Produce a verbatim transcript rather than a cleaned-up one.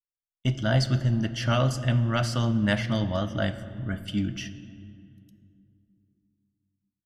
It lies within the Charles M. Russell National Wildlife Refuge.